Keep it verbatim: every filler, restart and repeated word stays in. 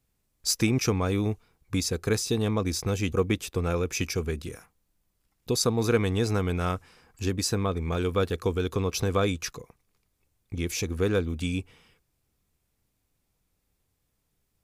S tým, čo majú, by sa kresťania mali snažiť robiť to najlepšie, čo vedia. To samozrejme neznamená, že by sa mali maľovať ako veľkonočné vajíčko. Je však veľa ľudí,